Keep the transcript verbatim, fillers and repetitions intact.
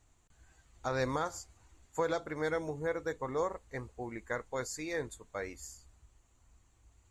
Además, fue la primera mujer de color en publicar poesía en su país.